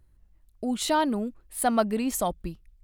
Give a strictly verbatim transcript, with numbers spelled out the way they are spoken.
ਊਸ਼ਾ ਨੂੰ ਸਮੱਗਰੀ ਸੌਂਪੀ।